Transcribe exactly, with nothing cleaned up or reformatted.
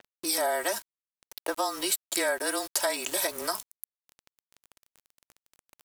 gjerde. Det var nytt gjerde rundt hele hegna.